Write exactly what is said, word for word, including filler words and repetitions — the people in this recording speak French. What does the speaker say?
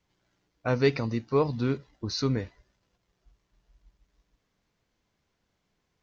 Avec un déport de au sommet.